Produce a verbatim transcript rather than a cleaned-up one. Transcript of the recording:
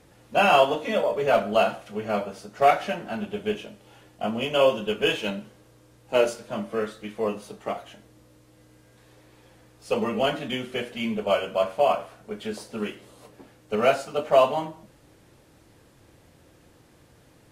Now, looking at what we have left, we have a subtraction and a division. And we know the division has to come first before the subtraction. So we're going to do fifteen divided by five, which is three. The rest of the problem